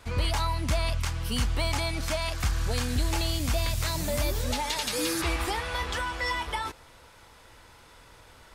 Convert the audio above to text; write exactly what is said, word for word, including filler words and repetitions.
Be on deck, keep it in check. When you need that, I'ma let you have it.